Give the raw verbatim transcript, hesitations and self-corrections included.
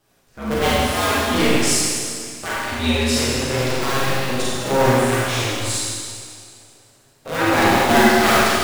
Yes, community